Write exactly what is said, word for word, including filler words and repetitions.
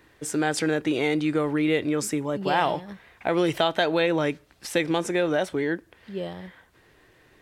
the semester, and at the end you go read it and you'll see like, yeah. wow, I really thought that way like six months ago. That's weird. Yeah.